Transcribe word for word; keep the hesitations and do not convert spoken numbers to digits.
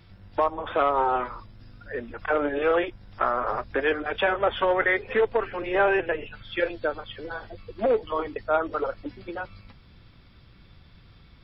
Vamos a, en la tarde de hoy, a tener una charla sobre qué oportunidades la inserción internacional del mundo hoy le está dando a la Argentina